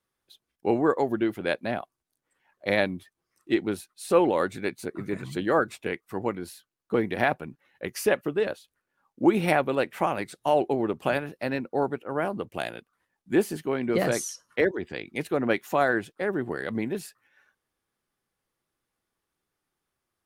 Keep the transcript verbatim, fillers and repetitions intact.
Well, we're overdue for that now. And it was so large that it's a, it's a yardstick for what is going to happen, except for this. We have electronics all over the planet and in orbit around the planet. This is going to affect yes. everything. It's going to make fires everywhere. I mean, this